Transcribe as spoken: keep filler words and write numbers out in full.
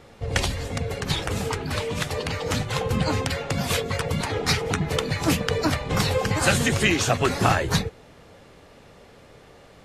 Ça suffit, chapeau de paille.